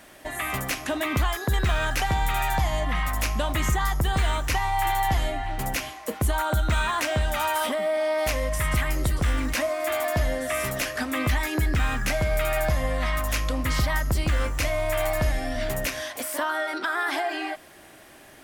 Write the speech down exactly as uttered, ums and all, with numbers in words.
Come and climb in my bed. Don't be shy, do your thing. It's all in my head. Wow. Flex, time to impress. Come and climb in my bed. Don't be shy, do your thing. It's all in my head.